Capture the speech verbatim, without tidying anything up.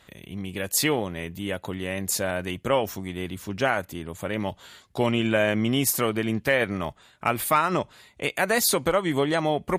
immigrazione, di accoglienza dei profughi, dei rifugiati. Lo faremo con il ministro dell'Interno Alfano. E adesso però vi vogliamo proporre